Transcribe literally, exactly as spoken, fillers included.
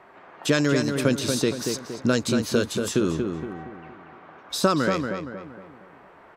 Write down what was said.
January the twenty-sixth, nineteen thirty-two. Summary.